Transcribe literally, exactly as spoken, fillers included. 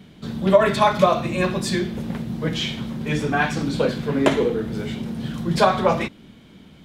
We've already talked about the amplitude, which is the maximum displacement from the equilibrium position. We've talked about the